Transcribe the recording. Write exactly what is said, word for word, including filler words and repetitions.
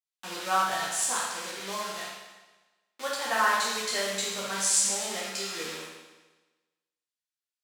I would rather have sat a little longer. What had I to return to but my small empty room?